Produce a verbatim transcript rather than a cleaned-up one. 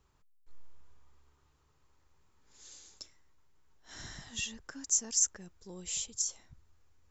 жк царская площадь